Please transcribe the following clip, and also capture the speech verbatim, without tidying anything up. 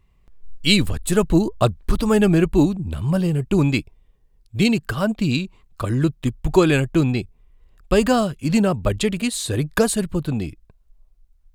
ఈ వజ్రపు అద్భుతమైన మెరుపు నమ్మలేనట్టు ఉంది! దీని కాంతి కళ్ళు తిప్పుకోలేనట్టు ఉంది, పైగా ఇది నా బడ్జెట్కి సరిగ్గా సరిపోతుంది.